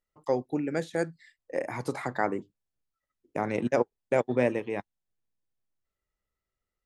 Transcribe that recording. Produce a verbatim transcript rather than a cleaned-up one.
وكل مشهد آه، هتضحك عليه. يعني لا لا أبالغ يعني.